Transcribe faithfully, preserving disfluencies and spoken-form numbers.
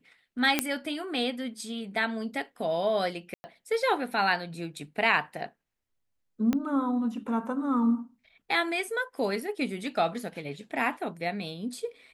mas eu tenho medo de dar muita cólica. Você já ouviu falar no D I U de prata? Não, no de prata não. É a mesma coisa que o D I U de cobre, só que ele é de prata, obviamente.